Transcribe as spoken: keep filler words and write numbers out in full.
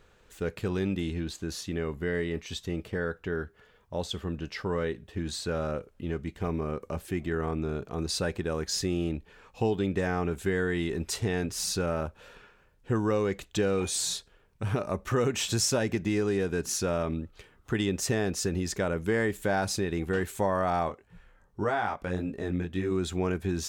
uh, Kilindi, who's this, you know, very interesting character, also from Detroit, who's uh, you know become a, a figure on the on the psychedelic scene, holding down a very intense, uh, heroic dose uh, approach to psychedelia that's um, pretty intense, and he's got a very fascinating, very far out rap, and and Madhu is one of his